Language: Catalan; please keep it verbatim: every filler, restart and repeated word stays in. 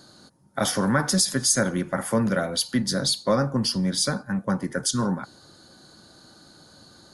Els formatges fets servir per fondre les pizzes poden consumir-se en quantitats normals.